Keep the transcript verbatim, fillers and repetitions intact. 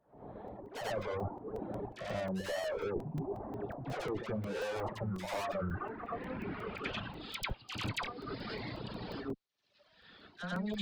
ever, and uh, it taking the air from the bottom. I'm